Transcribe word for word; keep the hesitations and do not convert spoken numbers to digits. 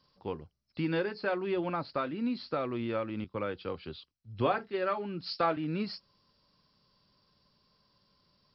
acolo. Tinerețea lui e una stalinistă a lui, a lui Nicolae Ceaușescu. Doar că era un stalinist